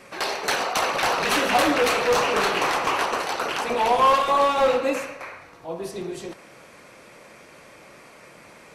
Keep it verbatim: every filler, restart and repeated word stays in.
This is how you are supposed to do it. Sing all this, obviously we should